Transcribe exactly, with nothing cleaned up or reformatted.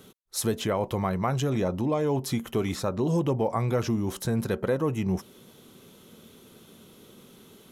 Svedčia o tom aj manželia Dulajovci, ktorí sa dlhodobo angažujú v Centre pre rodinu.